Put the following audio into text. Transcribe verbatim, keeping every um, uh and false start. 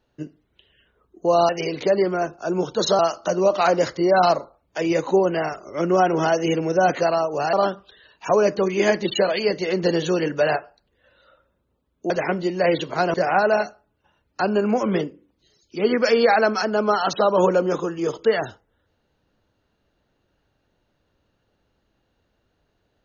وهذه الكلمة المختصرة قد وقع الاختيار أن يكون عنوان هذه المذاكرة وهذا حول التوجيهات الشرعية عند نزول البلاء. والحمد لله سبحانه وتعالى أن المؤمن يجب أن يعلم أن ما أصابه لم يكن ليخطئه،